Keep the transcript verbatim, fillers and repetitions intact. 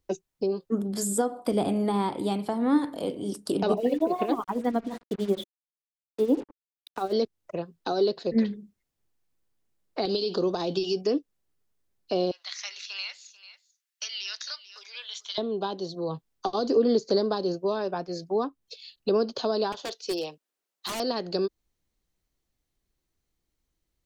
اوكي. بالضبط، لإن يعني فاهمة الك طب اقول لك البداية فكره عايزة مبلغ كبير. إيه؟ اقول لك فكره اقول لك فكره إمم. اعملي جروب عادي جدا. آه، دخلي فيه ناس، اللي يطلب قولي له الاستلام من بعد اسبوع. اقعدي قولي الاستلام بعد اسبوع بعد اسبوع لمده حوالي عشرة ايام. هل هتجمعي